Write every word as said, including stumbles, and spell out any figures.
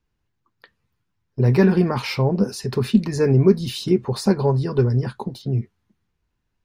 La galerie marchande s'est au fil des années modifiée pour s'agrandir de manière continue.